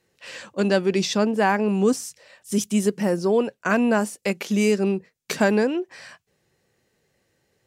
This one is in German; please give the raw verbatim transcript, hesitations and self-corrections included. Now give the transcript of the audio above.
Und da würde ich schon sagen, muss sich diese Person anders erklären können.